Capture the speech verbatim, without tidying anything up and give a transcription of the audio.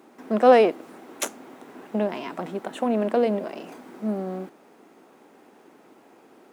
มันก็เลยเหนื่อยอ่ะบางทีต่อช่วงนี้มันก็เลยเหนื่อยอืม